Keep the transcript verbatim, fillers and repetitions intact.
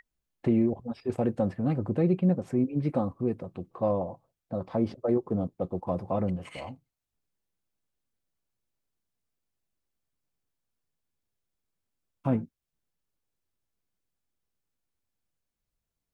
っていうお話でされてたんですけど、何か具体的になんか睡眠時間増えたとか、なんか代謝が良くなったとか、とかあるんですか？はい。